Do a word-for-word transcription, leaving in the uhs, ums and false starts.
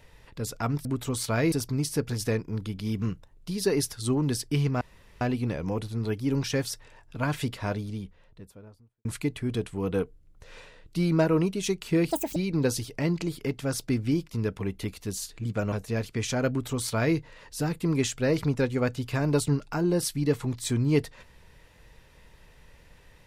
Das Amt Boutros Ghali des Ministerpräsidenten gegeben. Dieser ist Sohn des ehemaligen ermordeten Regierungschefs Rafik Hariri, der zweitausendfünf getötet wurde. Die maronitische Kirche ist zufrieden, dass sich endlich etwas bewegt in der Politik des Libanon-Patriarch Beshara Boutros Ghali, sagt im Gespräch mit Radio Vatikan, dass nun alles wieder funktioniert.